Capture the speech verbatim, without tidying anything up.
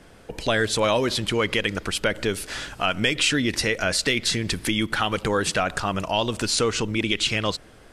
players, so I always enjoy getting the perspective. Uh, make sure you ta- uh, stay tuned to V U Commodores dot com and all of the social media channels.